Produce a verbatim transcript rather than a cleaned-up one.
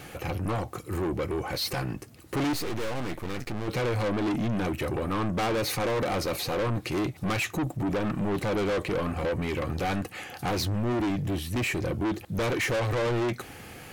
خطرناک روبرو هستند. پلیس ادعا می‌کند که موتر حامل این نوجوانان بعد از فرار از افسران که مشکوک بودند موتر را که آنها می‌راندند از موری دزدی شده بود، در شاهراه